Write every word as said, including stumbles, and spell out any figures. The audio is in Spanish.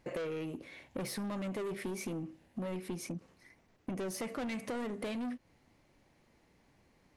y es sumamente difícil, muy difícil. Entonces con esto del tenis